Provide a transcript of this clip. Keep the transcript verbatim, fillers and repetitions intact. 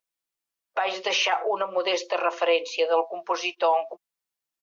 Vaig deixar una modesta referència del compositor en